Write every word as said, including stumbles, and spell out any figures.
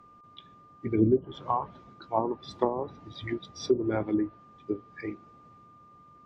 In religious art, the crown of stars is used similarly to the halo.